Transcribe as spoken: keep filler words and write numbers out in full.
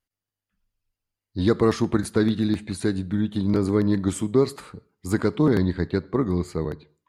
Я прошу представителей вписать в бюллетень названия государств, за которые они хотят проголосовать.